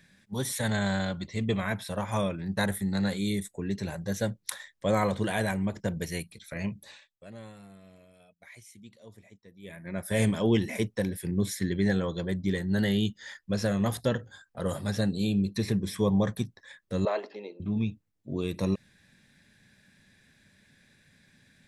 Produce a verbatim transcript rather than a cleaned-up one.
بص انا بتهب معايا بصراحه، لان انت عارف ان انا ايه في كليه الهندسه. فانا على طول قاعد على المكتب بذاكر، فاهم؟ فانا بحس بيك قوي في الحته دي، يعني انا فاهم قوي الحته اللي في النص اللي بين الوجبات دي، لان انا ايه مثلا افطر، اروح مثلا ايه متصل بالسوبر ماركت، طلع لي اتنين اندومي وطلع